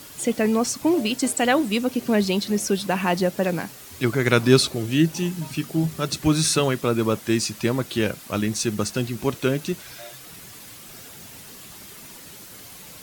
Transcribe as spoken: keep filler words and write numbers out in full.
aceitar o nosso convite e estar ao vivo aqui com a gente no estúdio da Rádio Paraná. Eu que agradeço o convite e fico à disposição aí para debater esse tema que é, além de ser bastante importante,